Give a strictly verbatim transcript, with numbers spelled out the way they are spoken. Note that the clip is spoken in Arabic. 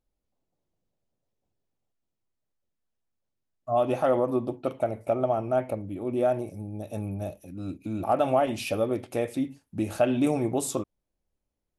اه، دي حاجة برضو الدكتور كان اتكلم عنها، كان بيقول يعني ان ان ال- عدم وعي الشباب الكافي بيخليهم يبصوا